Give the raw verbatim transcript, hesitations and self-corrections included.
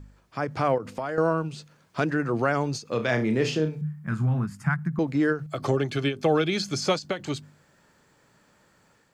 high-powered firearms, hundreds of rounds of ammunition, as well as tactical gear. According to the authorities, the suspect was